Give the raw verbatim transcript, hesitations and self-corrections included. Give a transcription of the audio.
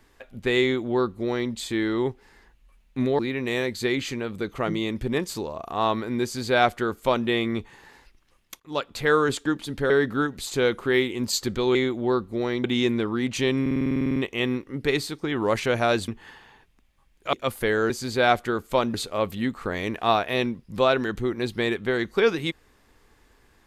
they were going to more lead an annexation of the Crimean Peninsula. Um, and this is after funding like terrorist groups and paramilitary groups to create instability. We're going to be in the region, and basically Russia has affairs. This is after funders of Ukraine, uh, and Vladimir Putin has made it very clear that he